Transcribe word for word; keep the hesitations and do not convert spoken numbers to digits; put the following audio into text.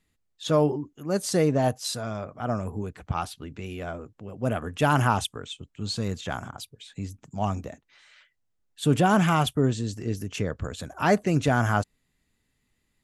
So let's say that's, uh, I don't know who it could possibly be, uh, whatever, John Hospers. We'll say it's John Hospers. He's long dead. So John Hospers is, is the chairperson. I think John Hospers